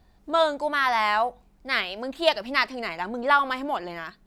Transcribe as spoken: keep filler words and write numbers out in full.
มึงกูมาแล้วไหนมึงเคลียร์กับพี่นัทถึงไหนแล้วมึงเล่ามาให้หมดเลยนะ